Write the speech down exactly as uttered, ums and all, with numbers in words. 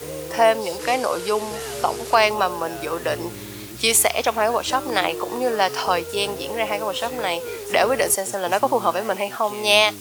thêm những cái nội dung tổng quan mà mình dự định chia sẻ trong hai cái workshop này, cũng như là thời gian diễn ra hai cái workshop này, để quyết định xem xem là nó có phù hợp với mình hay không nha.